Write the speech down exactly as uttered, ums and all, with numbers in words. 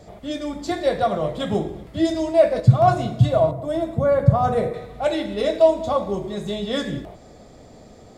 ပြည်သူချစ်တဲ့တပ်မတော်ဖြစ်ဖို့ပြည်သူနဲ့တခြားစီဖြစ်အောင်တွင်းခွဲထားတဲ့အဲ့ဒီ၄၃၆ကိုပြင်ဆင်ရေးသည်